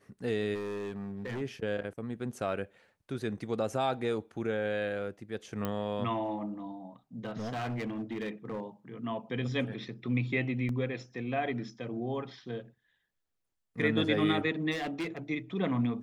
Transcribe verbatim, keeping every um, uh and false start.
E Sì. invece fammi pensare, tu sei un tipo da saghe oppure ti piacciono... No, no, da No? saghe non direi proprio. No, per esempio, Ok, se tu mi chiedi di Guerre Stellari, di Star Wars, non credo ne di non sei... averne, addi- addirittura non ne ho